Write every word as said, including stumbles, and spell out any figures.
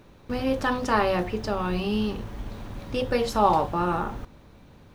ไม่ได้ตั้งใจอ่ะพี่จอยรีบไปสอบอ่ะ